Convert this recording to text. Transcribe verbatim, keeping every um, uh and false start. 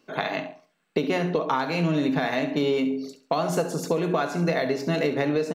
रखा है, ठीक है। तो आगे इन्होंने लिखा है कि on successfully passing the additional evaluation